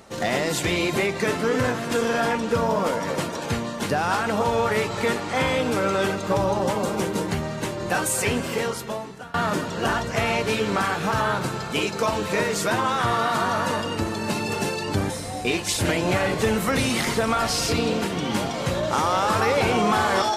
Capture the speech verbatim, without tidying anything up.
En zweef ik het luchtruim door, dan hoor ik een engelenkoor. Dat zingt heel spontaan, laat Eddie maar gaan, die komt heus wel aan. Ik spring uit een vliegmachine, alleen maar